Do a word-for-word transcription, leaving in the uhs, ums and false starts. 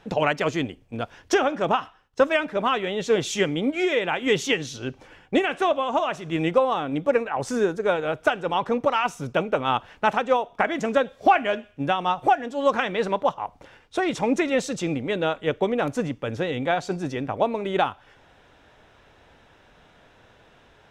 头来教训你，你知道这很可怕，这非常可怕的原因是选民越来越现实。你那做不好啊，是你讲啊，你不能老是这个呃站着茅坑不拉屎等等啊，那他就改变成真，换人，你知道吗？换人做做看也没什么不好。所以从这件事情里面呢，也国民党自己本身也应该要深自检讨。我问你啦。